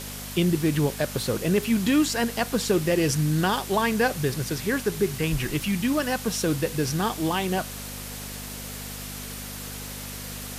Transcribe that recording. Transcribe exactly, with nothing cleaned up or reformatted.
individual episode. And if you do an episode that is not lined up, businesses, here's the big danger. If you do an episode that does not line up